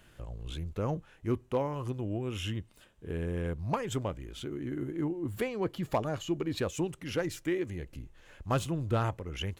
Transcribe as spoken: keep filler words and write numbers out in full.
Então, eu torno hoje, é, mais uma vez, eu, eu, eu venho aqui falar sobre esse assunto que já esteve aqui, mas não dá para a gente